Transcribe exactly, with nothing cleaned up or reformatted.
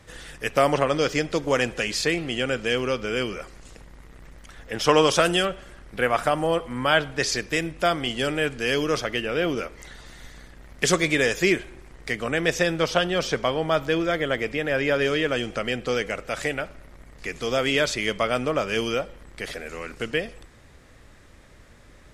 Estábamos hablando de ciento cuarenta y seis millones de euros de deuda. En solo dos años rebajamos más de setenta millones de euros aquella deuda. ¿Eso qué quiere decir? Que con M C en dos años se pagó más deuda que la que tiene a día de hoy el Ayuntamiento de Cartagena, que todavía sigue pagando la deuda que generó el P P